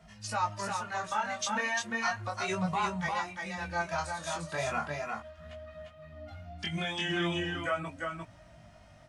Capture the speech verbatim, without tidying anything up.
sa personal management at pati yung bank, kaya hindi nagagastos yung pera. Tignan niyo yung gano'ng gano'ng